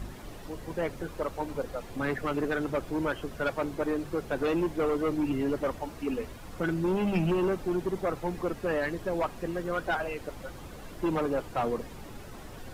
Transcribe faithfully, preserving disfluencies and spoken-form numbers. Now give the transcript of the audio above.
मोठमोठे actors perform करतात. महेश मांजरेकरांपासून अशोक सराफांपर्यंत सगळ्यांनीच जवळजवळ मी लिहिलेलं परफॉर्म केलंय. पण मी लिहिलेलं कोणीतरी परफॉर्म करतोय आणि त्या वाक्यांना जेव्हा टाळ्या येतात ते मला जास्त आवडतं.